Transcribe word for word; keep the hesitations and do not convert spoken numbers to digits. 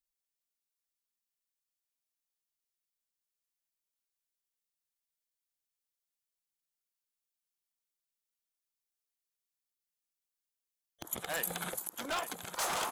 Hey, do not